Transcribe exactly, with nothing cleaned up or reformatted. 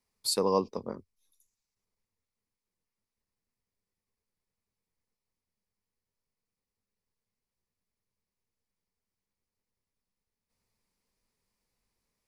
بس الغلطة فاهم.